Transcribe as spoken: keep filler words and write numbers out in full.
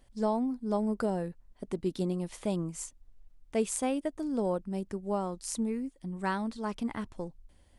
Long, long ago, at the beginning of things, they say that the Lord made the world smooth and round like an apple,